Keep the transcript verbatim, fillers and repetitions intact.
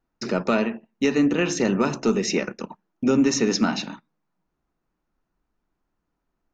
escapar y adentrarse al vasto desierto, donde se desmaya.